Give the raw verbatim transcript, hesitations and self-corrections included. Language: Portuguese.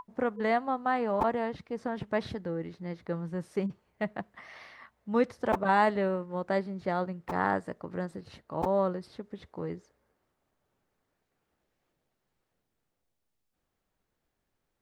O problema maior, eu acho que são os bastidores, né? Digamos assim. Muito trabalho, montagem de aula em casa, cobrança de escola, esse tipo de coisa.